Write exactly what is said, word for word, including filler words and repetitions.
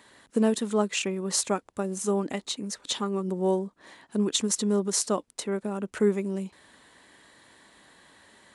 The note of luxury was struck by the Zorn etchings which hung on the wall, and which Mister Milburgh stopped to regard approvingly.